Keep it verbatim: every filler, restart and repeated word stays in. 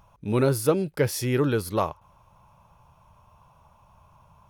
منظم کثیر الاضلاع